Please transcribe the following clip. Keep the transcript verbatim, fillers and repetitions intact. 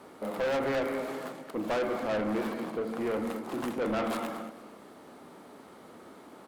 Feuerwehr und Weihbefallen mit, dass wir zu dieser Nacht